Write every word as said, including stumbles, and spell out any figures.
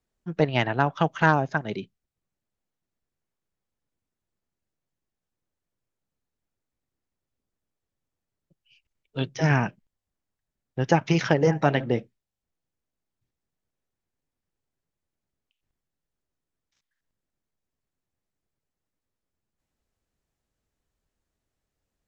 มันเป็นไงนะเล่าคร่าวๆให้ฟังหน่อยดิรู้จักรู้จักพี่เคยเล่นตอนเด็ก